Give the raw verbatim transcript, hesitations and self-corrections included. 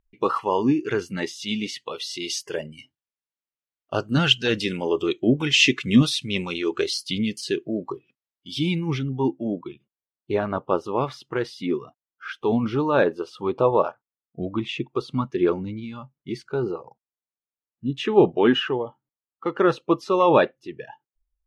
и похвалы разносились по всей стране. Однажды один молодой угольщик нес мимо ее гостиницы уголь. Ей нужен был уголь, и она, позвав, спросила, что он желает за свой товар. Угольщик посмотрел на нее и сказал: «Ничего большего, как раз поцеловать тебя».